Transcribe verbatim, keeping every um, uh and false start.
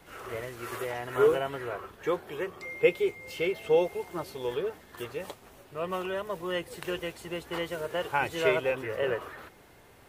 Deniz gibi de yani manzaramız var. Çok güzel. Peki şey soğukluk nasıl oluyor gece? Normal oluyor ama bu eksi dört, eksi beş derece kadar ha, bizi rahat tutuyor. Evet.